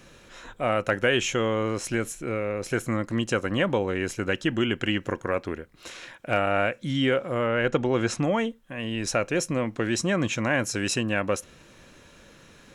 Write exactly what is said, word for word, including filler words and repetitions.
Тогда еще след... Следственного комитета не было, и следаки были при прокуратуре. И это было весной, и, соответственно, по весне начинается весеннее обострение.